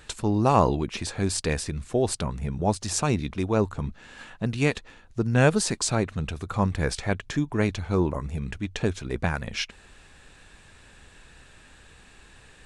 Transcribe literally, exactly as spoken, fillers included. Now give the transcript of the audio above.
lull which his hostess enforced on him was decidedly welcome, and yet the nervous excitement of the contest had too great a hold on him to be totally banished.